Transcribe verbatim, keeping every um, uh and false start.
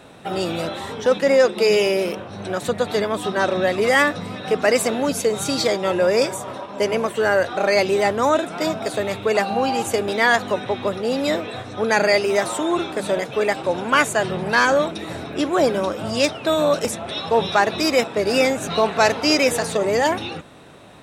Niños. Yo creo que nosotros tenemos una ruralidad que parece muy sencilla y no lo es. Tenemos una realidad norte, que son escuelas muy diseminadas con pocos niños, una realidad sur, que son escuelas con más alumnado, y bueno, y esto es compartir experiencia, compartir esa soledad.